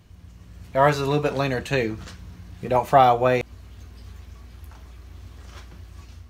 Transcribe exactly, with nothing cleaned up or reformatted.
Ours is a little bit leaner too. You don't fry away.